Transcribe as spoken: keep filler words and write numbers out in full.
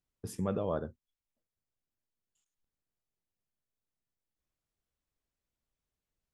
acima da hora.